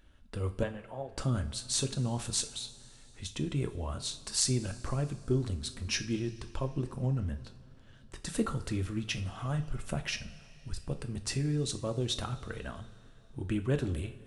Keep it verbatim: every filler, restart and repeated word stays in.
There have been at all times certain officers whose duty it was to see that private buildings contributed to public ornament. The difficulty of reaching high perfection with but the materials of others to operate on will be readily